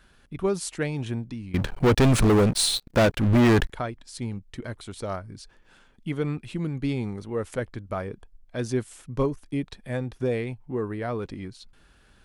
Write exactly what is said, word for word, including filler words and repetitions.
It was strange indeed what influence that weird kite seemed to exercise. Even human beings were affected by it, as if both it and they were realities.